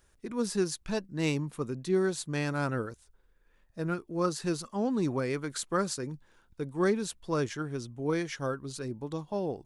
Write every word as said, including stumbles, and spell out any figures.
It was his pet name for the dearest man on earth, and it was his only way of expressing the greatest pleasure his boyish heart was able to hold.